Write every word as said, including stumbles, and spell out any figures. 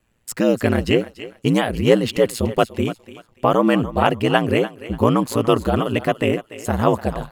ᱨᱟᱹᱥᱠᱟᱹ ᱟᱠᱟᱱᱟ ᱡᱮ ᱤᱧᱟᱹᱜ ᱨᱤᱭᱮᱞ ᱮᱥᱴᱮᱴ ᱥᱚᱢᱯᱚᱛᱛᱤ ᱯᱟᱨᱚᱢᱮᱱ ᱵᱟᱨ ᱜᱮᱞᱟᱝ ᱨᱮ ᱜᱚᱱᱚᱝ ᱥᱚᱫᱚᱨ ᱜᱟᱱᱚᱜ ᱞᱮᱠᱟᱛᱮ ᱥᱟᱨᱦᱟᱣ ᱟᱠᱟᱫᱟ ᱾